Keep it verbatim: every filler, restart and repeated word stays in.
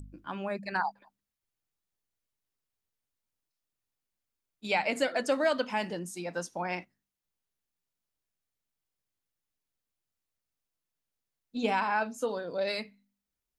I'm waking up. Yeah, it's a it's a real dependency at this point. Yeah, absolutely.